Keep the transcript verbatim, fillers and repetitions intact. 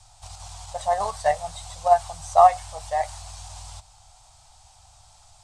but I also wanted to work on side projects.